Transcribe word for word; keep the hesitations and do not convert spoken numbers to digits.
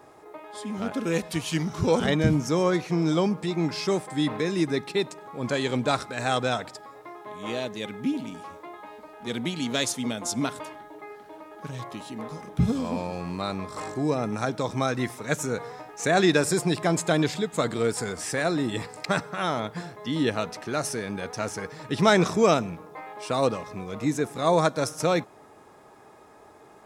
Sie hat Rettich im Korb. Einen solchen lumpigen Schuft wie Billy the Kid unter ihrem Dach beherbergt. Ja, der Billy. Der Billy weiß, wie man's macht. Rettich im Korb. Oh Mann, Juan, halt doch mal die Fresse. Sally, das ist nicht ganz deine Schlüpfergröße. Sally, haha, die hat Klasse in der Tasse. Ich meine, Juan, schau doch nur, diese Frau hat das Zeug...